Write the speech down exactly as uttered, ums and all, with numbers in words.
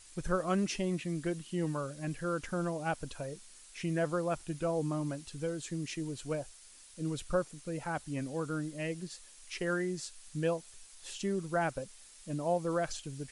With her unchanging good humor and her eternal appetite, she never left a dull moment to those whom she was with, and was perfectly happy in ordering eggs, cherries, milk, stewed rabbit, and all the rest of the